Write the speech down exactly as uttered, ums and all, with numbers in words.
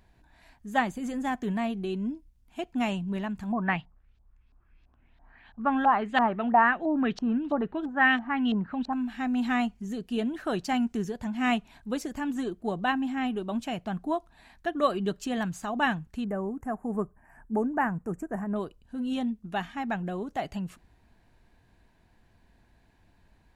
Giải sẽ diễn ra từ nay đến hết ngày mười lăm tháng một này. Vòng loại giải bóng đá U mười chín vô địch quốc gia hai không hai hai dự kiến khởi tranh từ giữa tháng hai với sự tham dự của ba mươi hai đội bóng trẻ toàn quốc. Các đội được chia làm sáu bảng thi đấu theo khu vực, bốn bảng tổ chức ở Hà Nội, Hưng Yên và hai bảng đấu tại thành phố